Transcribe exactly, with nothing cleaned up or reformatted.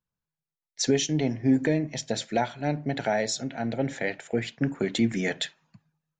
Zwischen den Hügeln ist das Flachland mit Reis und anderen Feldfrüchten kultiviert.